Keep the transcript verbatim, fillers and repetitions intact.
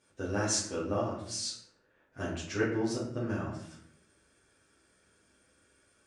The Lascar laughs and dribbles at the mouth.